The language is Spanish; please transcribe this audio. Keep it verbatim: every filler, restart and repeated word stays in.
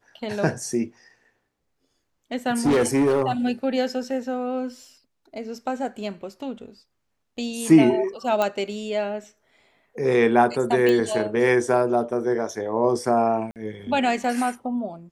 Qué loco. Sí, Están sí, he muy, están sido, muy curiosos esos, esos pasatiempos tuyos. Pilas, sí, o sea, baterías, eh, latas de estampillas. cervezas, latas de gaseosa, eh, Bueno, esa es más común.